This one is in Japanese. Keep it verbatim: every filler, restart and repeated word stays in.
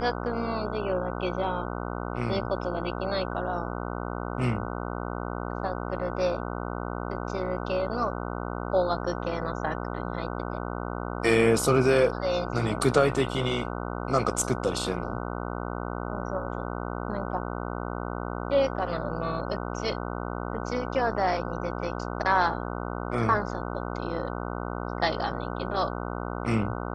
学の授業だけじゃそういうことができないから、うん、サークルで宇宙系の工学系のサークルに入ってて、えー、それで、それエンジニア。何、具体的になんか作ったりしてんの？そうそうそう。なんか、知ってるかな、あの、宇宙、宇宙兄弟に出てきた、うん、カンサットっていう機械があんねんけど、うん。